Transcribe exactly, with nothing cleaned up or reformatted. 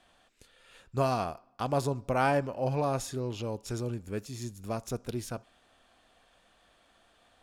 No a Amazon Prime ohlásil, že od sezóny dvetisíctridsaťtri sa